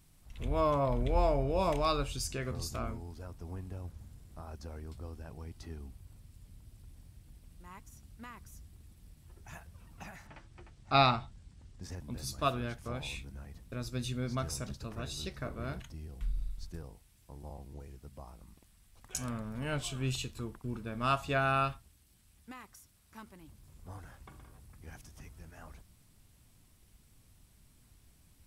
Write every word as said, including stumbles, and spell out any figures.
Wow, wow, wow, ale wszystkiego dostałem. Odds are you'll go that way too. Max, Max. A, on tu spadł jakoś. Teraz będziemy Maxa ratować. Ciekawe. Hmm, i oczywiście tu, kurde, mafia. Max, company. Mona, you have to take them out.